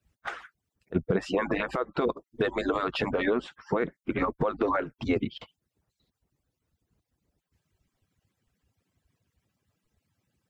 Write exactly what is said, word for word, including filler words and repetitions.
El presidente de facto de mil novecientos ochenta y dos fue Leopoldo Galtieri.